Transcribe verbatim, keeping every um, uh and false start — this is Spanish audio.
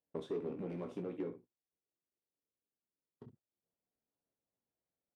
No sé, no, no lo imagino yo.